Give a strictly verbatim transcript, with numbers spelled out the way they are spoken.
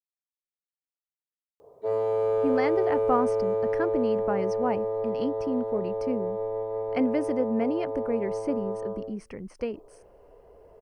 He landed at Boston accompanied by his wife in eighteen forty-two and visited many of the greater cities of the eastern states.